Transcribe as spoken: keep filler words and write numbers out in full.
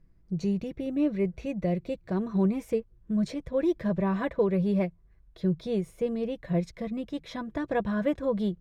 G D P में वृद्धि दर के कम होने से मुझे थोड़ी घबराहट हो रही है, क्योंकि इससे मेरी खर्च करने की क्षमता प्रभावित होगी।